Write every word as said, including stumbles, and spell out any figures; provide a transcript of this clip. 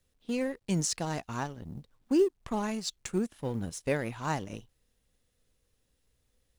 Here in Sky Island, we prize truthfulness very highly.